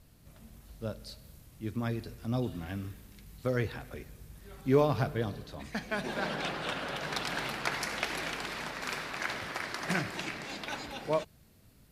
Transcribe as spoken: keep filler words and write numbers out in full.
that you've made an old man very happy. You are happy, aren't you, Tom? Well,